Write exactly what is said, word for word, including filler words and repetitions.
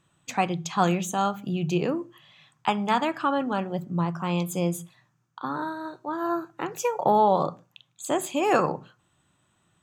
try to tell yourself you do. Another common one with my clients is, uh, well, I'm too old. Says who?